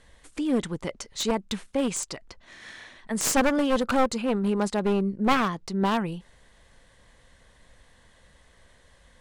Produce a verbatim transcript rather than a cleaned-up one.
feared with it, she had defaced it, and suddenly it occurred to him he must have been mad to marry.